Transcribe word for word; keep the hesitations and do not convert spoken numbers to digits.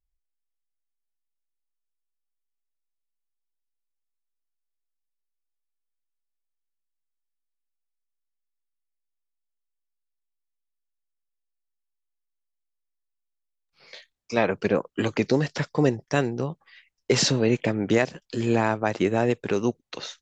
Claro, pero lo que tú me estás comentando es sobre cambiar la variedad de productos.